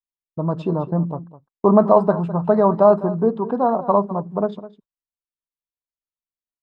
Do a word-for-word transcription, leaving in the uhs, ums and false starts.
لما تشيلها، فهمتك. طول ما انت قصدك مش محتاجها وانت قاعد في البيت وكده، خلاص ما تبلاش.